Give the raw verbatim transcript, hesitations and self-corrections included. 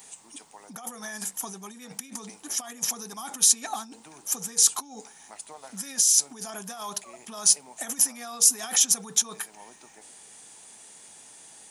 government, for the Bolivian people fighting for the democracy and for this coup. This, without a doubt, plus everything else, the actions that we took